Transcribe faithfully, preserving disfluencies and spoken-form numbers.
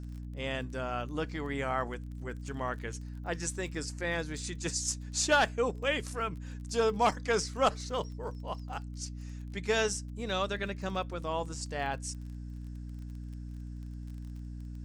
And uh, look where we are with, with Jamarcus. I just think as fans, we should just shy away from Jamarcus Russell Watch. Because, you know, they're going to come up with all the stats.